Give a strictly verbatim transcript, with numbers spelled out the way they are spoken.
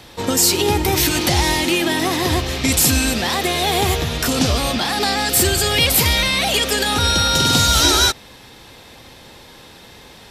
教えて二人はいつまでこのまま続いてゆくの？